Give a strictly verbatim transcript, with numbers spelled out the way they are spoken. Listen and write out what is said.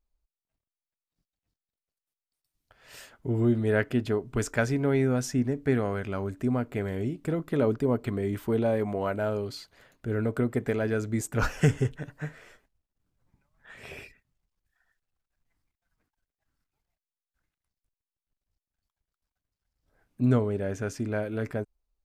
Uy, mira que yo, pues casi no he ido a cine, pero a ver, la última que me vi, creo que la última que me vi fue la de Moana dos, pero no creo que te la hayas visto. No, mira, esa sí la, la alcancé.